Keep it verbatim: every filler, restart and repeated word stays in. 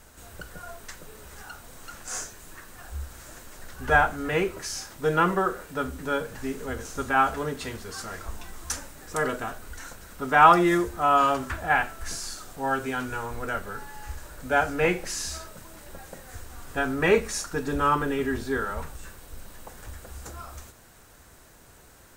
that makes the number, the, the, the, wait, it's the value, let me change this, sorry. Sorry about that. The value of x, or the unknown, whatever, that makes, that makes the denominator zero